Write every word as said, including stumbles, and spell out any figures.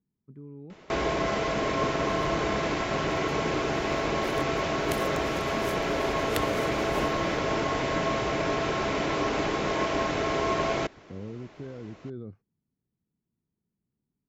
modulů. Děkuji, děkuji to.